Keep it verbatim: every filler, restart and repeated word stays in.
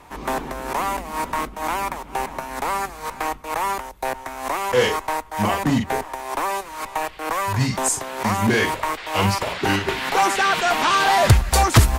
Hey, my people, this is Mega Unstoppable. Don't stop the party! Don't stop.